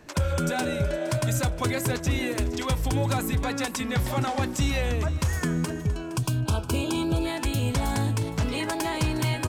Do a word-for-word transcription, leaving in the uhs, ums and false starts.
Dari kisapogesa tie jiwe fumuga zibajanti nefana watie apili mina dila ndiba na ine